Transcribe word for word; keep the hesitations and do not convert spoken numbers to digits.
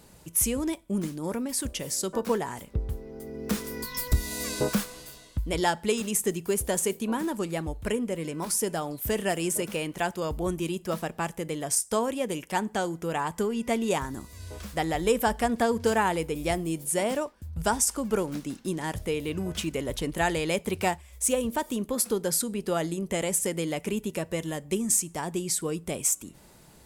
un enorme successo popolare. Nella playlist di questa settimana vogliamo prendere le mosse da un ferrarese che è entrato a buon diritto a far parte della storia del cantautorato italiano. Dalla leva cantautorale degli anni zero, Vasco Brondi, in arte Le luci della centrale elettrica, si è infatti imposto da subito all'interesse della critica per la densità dei suoi testi.